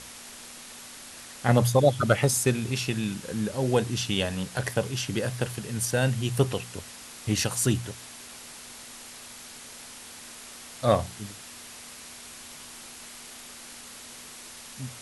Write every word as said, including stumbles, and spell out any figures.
أنا بصراحة بحس الإشي ال- الأول إشي، يعني أكثر إشي بيأثر في الإنسان هي فطرته، هي شخصيته. آه